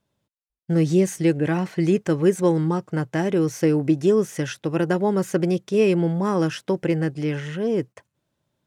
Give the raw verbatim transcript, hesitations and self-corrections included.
Но если граф Лито вызвал маг-нотариуса и убедился, что в родовом особняке ему мало что принадлежит...